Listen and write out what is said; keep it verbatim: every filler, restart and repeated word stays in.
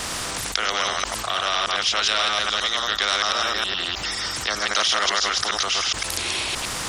Pero bueno, ahora pensar ya en el domingo que queda de nada y, y a intentar sacar los tres puntos.